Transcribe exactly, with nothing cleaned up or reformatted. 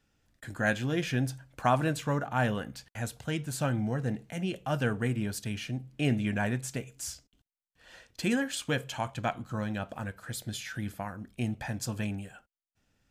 Congratulations, Providence, Rhode Island has played the song more than any other radio station in the United States. Taylor Swift talked about growing up on a Christmas tree farm in Pennsylvania.